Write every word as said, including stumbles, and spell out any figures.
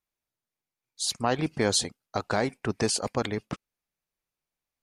Smiley piercing: A guide to this upper lip.